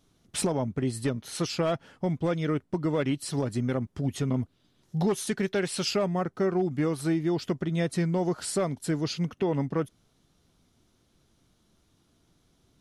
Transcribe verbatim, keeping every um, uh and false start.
По словам президента США, он планирует поговорить с Владимиром Путиным. Госсекретарь США Марко Рубио заявил, что принятие новых санкций Вашингтоном против